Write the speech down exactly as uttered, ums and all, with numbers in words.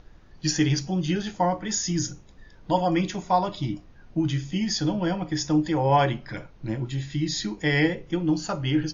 de serem respondidos de forma precisa. Novamente eu falo aqui, o difícil não é uma questão teórica, né? O difícil é eu não saber responder.